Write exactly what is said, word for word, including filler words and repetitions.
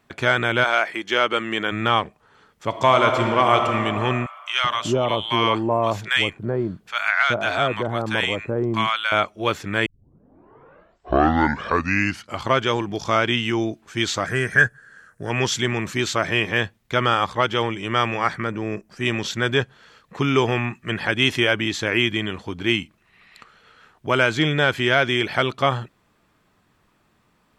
كان لها حجابا من النار، فقالت امرأة منهن يا رسول, يا رسول الله, الله واثنين, واثنين فأعادها, فأعادها مرتين, مرتين قال واثنين. هذا الحديث أخرجه البخاري في صحيحه ومسلم في صحيحه، كما أخرجه الإمام أحمد في مسنده، كلهم من حديث أبي سعيد الخدري. ولا زلنا في هذه الحلقة